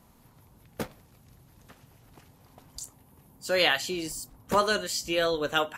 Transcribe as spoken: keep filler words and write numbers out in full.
So yeah, she's brother to Steel without